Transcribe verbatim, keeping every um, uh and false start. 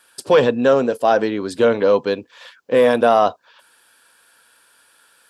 this point had known that five eighty was going to open. And uh,